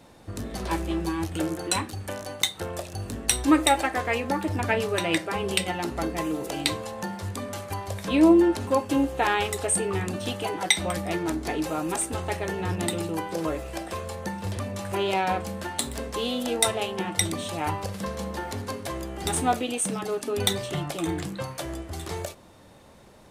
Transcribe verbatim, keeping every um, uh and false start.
ating mga timpla. Magtataka kayo, bakit nakahiwalay pa? Hindi na lang paghaluin. Yung cooking time kasi ng chicken at pork ay magkaiba. Mas matagal na naluluto. Kaya, ihiwalay natin siya. Mas mabilis maluto yung chicken.